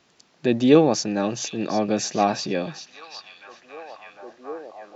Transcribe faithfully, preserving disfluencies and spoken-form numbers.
the deal was announced in August last year